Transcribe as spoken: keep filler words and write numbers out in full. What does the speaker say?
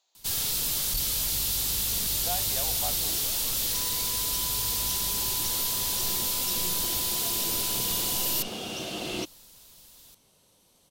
Да, я ухожу.